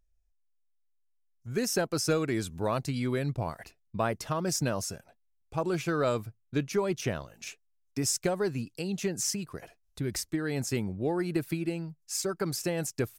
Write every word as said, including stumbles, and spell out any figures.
This episode is brought to you in part by Thomas Nelson, publisher of The Joy Challenge. Discover the ancient secret to experiencing worry-defeating, circumstance-defying